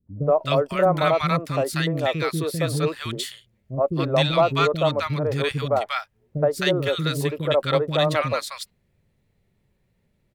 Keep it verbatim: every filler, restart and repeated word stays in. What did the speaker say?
ଦ ultra marathon cycling association ହେଉଛି ଅତି ଲମ୍ବା ଦୂରତା ମଧ୍ୟରେ ହେଉଥିବା ସାଇକେଲ୍ ରେସିଂଗୁଡ଼ିକର ପରିଚାଳନା ସଂସ୍ଥା।